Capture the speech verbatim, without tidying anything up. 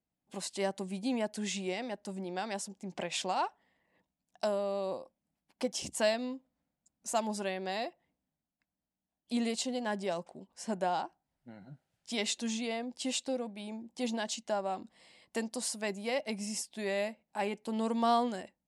proste ja to vidím, ja to žijem, ja to vnímam, ja som tým prešla. Uh, keď chcem, samozrejme, i liečenie na diaľku sa dá. Uh-huh. Tiež to žijem, tiež to robím, tiež načítavam. Tento svet je, existuje a je to normálne.